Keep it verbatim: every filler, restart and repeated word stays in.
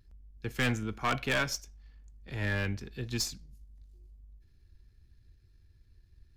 they're fans of the podcast, and it just